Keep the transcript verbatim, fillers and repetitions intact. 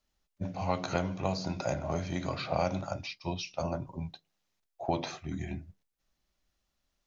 Ein paar Krempler sind ein häufiger Schaden an Stoßstangen und Kotflügeln.